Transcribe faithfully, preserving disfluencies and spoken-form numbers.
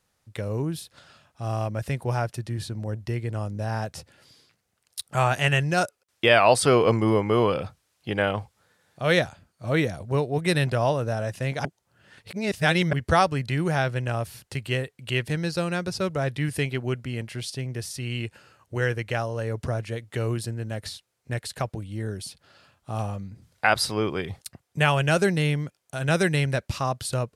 goes. Um, I think we'll have to do some more digging on that. Uh, and another, yeah, also Oumuamua, you know. Oh yeah, oh yeah. We'll we'll get into all of that. I think. I, we probably do have enough to get give him his own episode, but I do think it would be interesting to see where the Galileo project goes in the next next couple years. Um, Absolutely. Now another name, another name that pops up